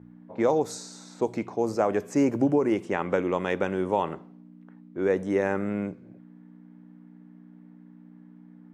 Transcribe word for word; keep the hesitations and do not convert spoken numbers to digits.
aki ahhoz szokik hozzá, hogy a cég buborékján belül, amelyben ő van, ő egy ilyen